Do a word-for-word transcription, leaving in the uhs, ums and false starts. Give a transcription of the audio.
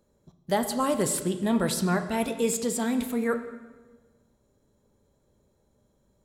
That's why the Sleep Number smart bed is designed for your